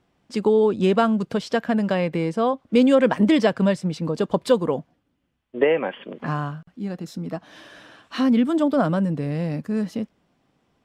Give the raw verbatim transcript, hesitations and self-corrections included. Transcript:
지고 예방부터 시작하는가에 대해서 매뉴얼을 만들자 그 말씀이신 거죠? 법적으로. 네, 맞습니다. 아, 이해가 됐습니다. 한 일 분 정도 남았는데 그 이제